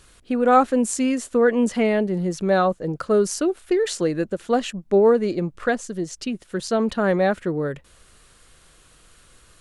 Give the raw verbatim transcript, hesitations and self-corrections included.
He would often seize Thornton's hand in his mouth and close so fiercely that the flesh bore the impress of his teeth for some time afterward.